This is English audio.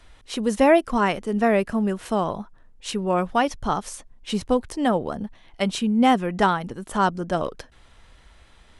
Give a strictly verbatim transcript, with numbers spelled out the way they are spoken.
She was very quiet and very comme il faut. She wore white puffs, she spoke to no one, and she never dined at the table d'hôte.